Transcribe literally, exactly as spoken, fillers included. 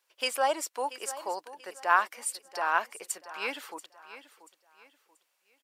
His latest book His is latest called book The Darkest Dark. Dark. It's a beautiful, beautiful